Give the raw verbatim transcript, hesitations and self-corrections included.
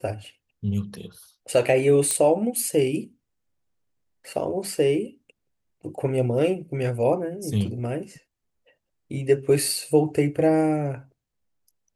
tarde. Meu Deus. Só que aí eu só almocei, só almocei com minha mãe, com minha avó, né, e tudo Sim. mais. E depois voltei pra,